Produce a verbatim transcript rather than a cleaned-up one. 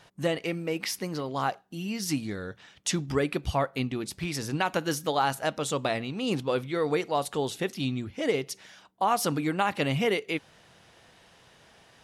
then it makes things a lot easier to break apart into its pieces. And not that this is the last episode by any means, but if your weight loss goal is fifty and you hit it, awesome, but you're not going to hit it if